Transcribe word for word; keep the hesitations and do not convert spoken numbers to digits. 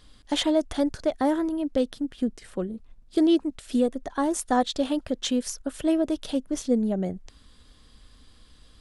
I shall attend to the ironing and baking beautifully. You needn't fear that I'll starch the handkerchiefs or flavor the cake with lineament.